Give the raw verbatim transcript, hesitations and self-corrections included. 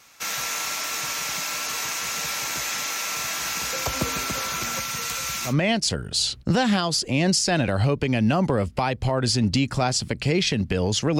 Some answers. The House and Senate are hoping a number of bipartisan declassification bills related